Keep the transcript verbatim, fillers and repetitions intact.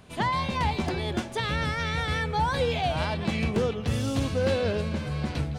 Take a little time, oh yeah. I knew a little bit.